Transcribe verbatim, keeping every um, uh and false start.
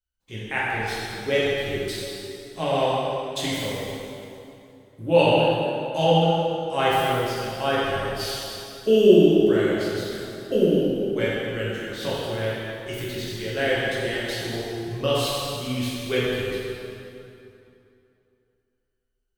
in Apple's WebKit are twofold. One, on iPhones and iPads, all browsers, all web rendering software, if it is to be allowed into the App Store, must use WebKit.